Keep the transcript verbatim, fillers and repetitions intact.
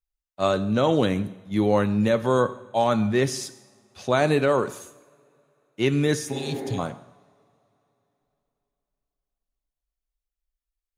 uh, knowing you are never on this planet Earth in this lifetime